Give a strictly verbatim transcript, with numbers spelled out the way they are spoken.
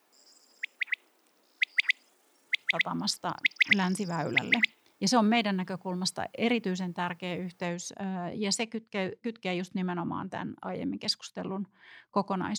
satamasta Länsiväylälle. Ja se on meidän näkökulmasta erityisen tärkeä yhteys ja se kytkee, kytkee just nimenomaan tämän aiemmin keskustelun kokonaisuuden.